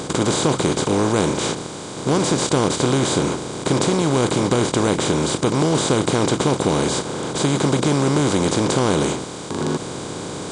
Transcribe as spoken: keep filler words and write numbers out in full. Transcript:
with a socket or a wrench. Once it starts to loosen, continue working both directions, but more so counterclockwise, so you can begin removing it entirely.